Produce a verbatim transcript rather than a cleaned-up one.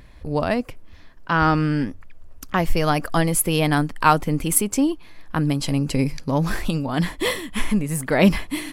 work. Um, I feel like honesty and authenticity, I'm mentioning two, lol, in one. This is great.